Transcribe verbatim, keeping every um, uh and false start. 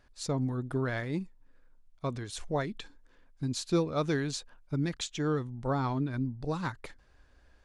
Some were gray, others white, and still others a mixture of brown and black.